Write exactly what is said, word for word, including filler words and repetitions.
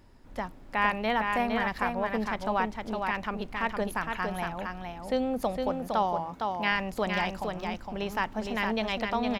จากการได้รับแจ้งมานะคะว่าคุณชัชวัฒน์มีการทำผิดพลาดเกินสามครั้งแล้วซึ่งส่งผลต่องานส่วนใหญ่ของบริษัทเพราะฉะนั้นยังไงก็ต้อง